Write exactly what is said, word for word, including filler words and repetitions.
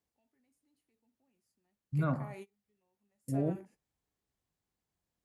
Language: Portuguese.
Não.